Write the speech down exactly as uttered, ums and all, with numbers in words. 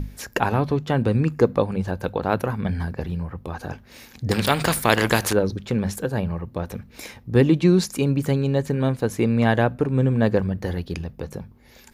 ቃላቶቿን በሚገባ ሁኔታ ተቆጣጥራ መናገር ይኖርባታል። ድምጿን ከፍ አድርጋ ትዕዛዞችን መስጠት አይኖርባትም። በልጅ ውስጥ የእምቢተኝነትን መንፈስ የሚያዳብር ምንም ነገር መደረግ የለበትም።